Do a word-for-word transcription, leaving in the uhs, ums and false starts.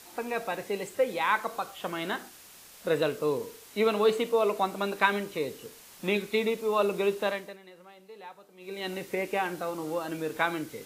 మొత్తంగా పరిశీలిస్తే ఏకపక్షమైన result. Even YCP వాళ్ళు కొంతమంది కామెంట్ చేయొచ్చు, నీకు టీడీపీ వాళ్ళు గెలుస్తారంటేనే నిజమైంది, లేకపోతే మిగిలిన అన్ని ఫేకే అంటావు నువ్వు అని మీరు కామెంట్ చేయొచ్చు.